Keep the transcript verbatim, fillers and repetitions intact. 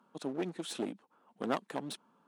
Not a wink of sleep when up comes